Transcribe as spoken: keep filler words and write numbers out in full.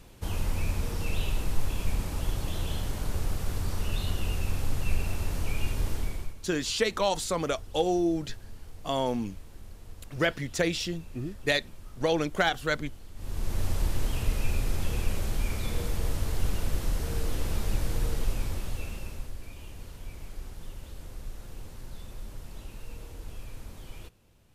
To shake off some of the old um, reputation mm-hmm. that Roland Craps reputation.